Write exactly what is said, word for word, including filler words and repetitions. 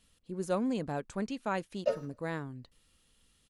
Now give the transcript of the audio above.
He was only about twenty-five feet from the ground.